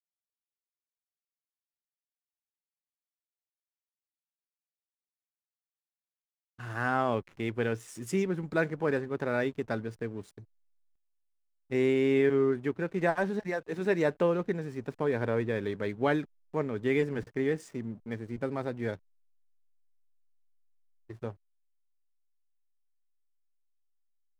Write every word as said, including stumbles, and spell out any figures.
Ah, ok, pero sí, sí, es un plan que podrías encontrar ahí que tal vez te guste. Eh, yo creo que ya eso sería, eso sería todo lo que necesitas para viajar a Villa de Leyva. Igual cuando llegues me escribes si necesitas más ayuda. Listo.